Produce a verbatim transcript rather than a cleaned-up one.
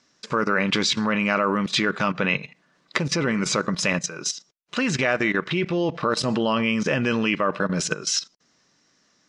further interest in renting out our rooms to your company, considering the circumstances. Please gather your people, personal belongings, and then leave our premises.